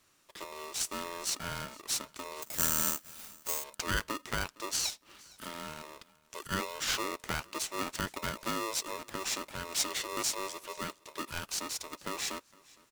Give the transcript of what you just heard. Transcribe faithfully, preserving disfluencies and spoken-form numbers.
because this is something you do in practice, and the initial practice will take about this, and the patient has a session. This is if you want to get access to the patient.